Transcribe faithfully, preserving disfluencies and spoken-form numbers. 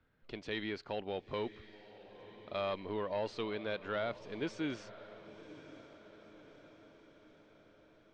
Kentavious Caldwell-Pope, um, who are also in that draft. And this is